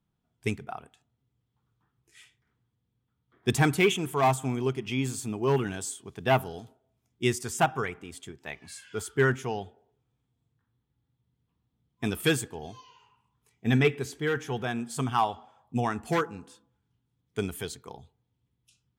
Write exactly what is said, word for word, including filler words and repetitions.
Think about it. The temptation for us when we look at Jesus in the wilderness with the devil is to separate these two things, the spiritual and the physical, and to make the spiritual then somehow more important than the physical.